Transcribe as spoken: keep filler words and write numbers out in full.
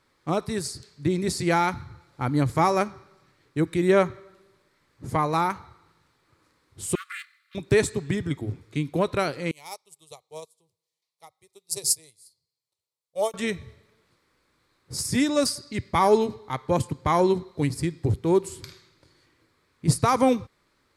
Antes de iniciar a minha fala, eu queria falar sobre um texto bíblico que encontra em Atos dos Apóstolos, capítulo dezesseis, onde Silas e Paulo, apóstolo Paulo, conhecido por todos, estavam